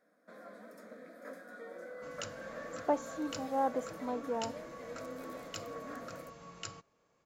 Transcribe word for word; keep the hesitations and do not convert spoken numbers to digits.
Спасибо, радость моя.